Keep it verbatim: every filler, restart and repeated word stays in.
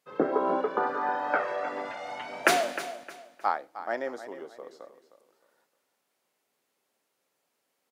Hi, my name is Julio Sosa.